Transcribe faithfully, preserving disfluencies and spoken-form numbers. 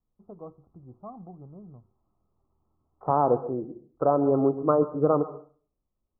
O que você gosta de pedir? Só hambúrguer mesmo? Cara, assim, pra mim é muito mais, geralmente,